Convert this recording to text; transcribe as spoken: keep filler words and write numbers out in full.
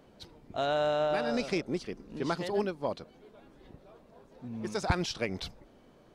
Äh, nein, nein, nicht reden, nicht reden. Wir machen es ohne Worte. Hm. Ist das anstrengend?